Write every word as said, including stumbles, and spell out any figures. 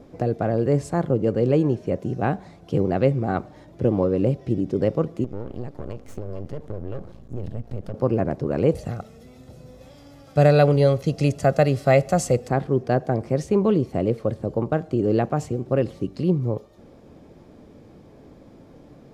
para el desarrollo de la iniciativa, que una vez más promueve el espíritu deportivo y la conexión entre pueblos y el respeto por la naturaleza. Para la Unión Ciclista Tarifa, esta sexta ruta Tánger simboliza el esfuerzo compartido y la pasión por el ciclismo.